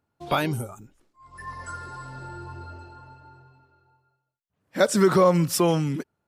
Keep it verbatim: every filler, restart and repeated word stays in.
beim Hören. Herzlich willkommen zum